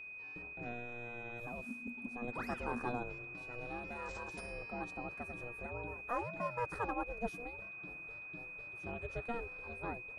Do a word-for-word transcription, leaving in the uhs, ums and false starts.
לעוף. עכשיו אני קופץ מהחלון, שאני לא יודע מה עושים עם כל השטרות כסף שנופלים. האם באמת חלומות מתגשמים? אפשר להגיד שכן, הלוואי.